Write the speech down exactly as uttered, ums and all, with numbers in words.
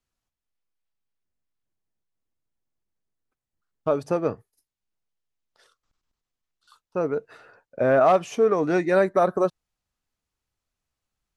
Tabii tabii. Tabii. Ee, abi şöyle oluyor. Genellikle arkadaş